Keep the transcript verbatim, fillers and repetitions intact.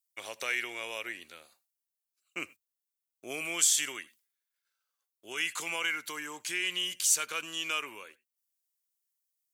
旗色が悪いな。ふん、面白い。追い込まれると余計に意気盛んになるわい。